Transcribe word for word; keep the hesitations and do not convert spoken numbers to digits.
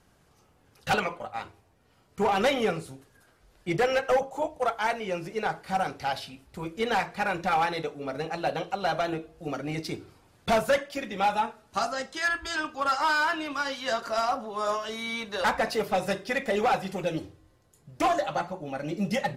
kalmar Qur'an. To a nan yanzu idan na ɗauko Qur'ani yanzu ina karanta shi, to ina karantawa ne da umarnin Allah, dan Allah ya bani umarni ya ce fazakir bi maza fazakir bil Qur'ani man yakhafu wa'id. Aka ce fazakir kai wa'azi, to da mi dole a baka umarni in dai